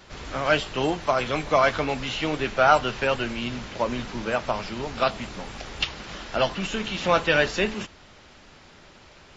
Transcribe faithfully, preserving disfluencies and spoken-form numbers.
Un resto, par exemple, qui aurait comme ambition au départ de faire deux mille, trois mille couverts par jour, gratuitement. Alors tous ceux qui sont intéressés, tous